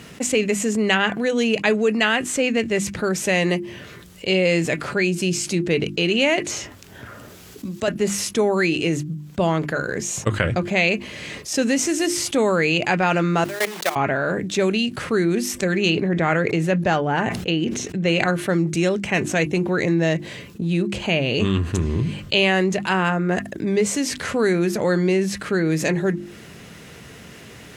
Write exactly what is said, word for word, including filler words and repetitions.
I say this is not really, I would not say that this person is a crazy, stupid idiot, but this story is bonkers. Okay. Okay. So this is a story about a mother and daughter, Jody Cruz, thirty-eight, and her daughter Isabella, eight. They are from Deal, Kent. So I think we're in the U K. Mm-hmm. And um, Missus Cruz or Miz Cruz and her